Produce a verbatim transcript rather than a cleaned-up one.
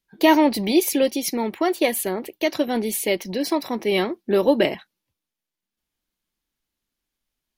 quarante BIS lotissement Pointe-Hyacinthe, quatre-vingt-dix-sept, deux cent trente et un, Le Robert